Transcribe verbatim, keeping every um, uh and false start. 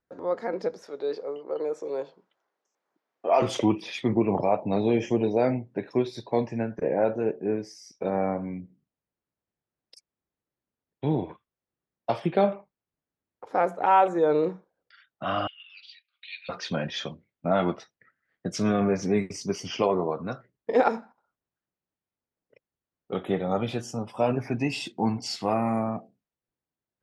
Aber keine Tipps für dich, also bei mir ist so nicht. Alles gut, ich bin gut im Raten. Also ich würde sagen, der größte Kontinent der Erde ist ähm, uh, Afrika? Fast Asien. Ah, dachte ich mir eigentlich schon. Na gut, jetzt sind wir wenigstens ein bisschen schlauer geworden, ne? Ja. Okay, dann habe ich jetzt eine Frage für dich und zwar,